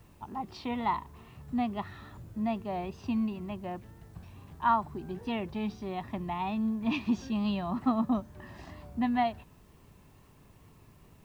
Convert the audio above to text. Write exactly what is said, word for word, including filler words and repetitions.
好了，吃了，那个那个心里那个懊悔的劲儿真是很难形容。那么。